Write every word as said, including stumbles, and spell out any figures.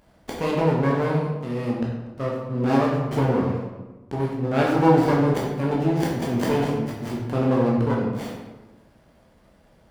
Pedal rubber and a mallet tool. With measurable images and sensations is of fundamental importance.